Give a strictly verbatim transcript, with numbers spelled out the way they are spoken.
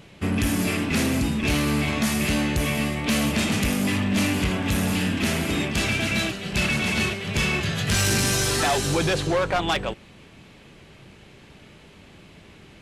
Now, would this work on like a